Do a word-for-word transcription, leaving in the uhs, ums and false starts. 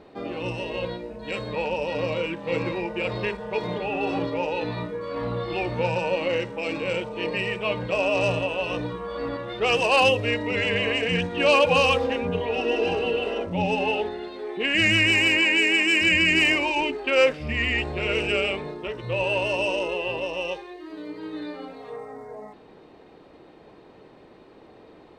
Я только любящим супругом, слугой полезным иногда, желал бы быть я вашим другом и утешителем всегда.